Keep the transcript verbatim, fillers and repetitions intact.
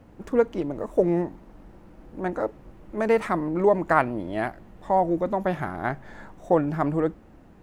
ธุรกิจมันก็คงมันก็ไม่ได้ทำร่วมกันอย่างเงี้ยพ่อกูก็ต้องไปหาคนทำธุรกิจ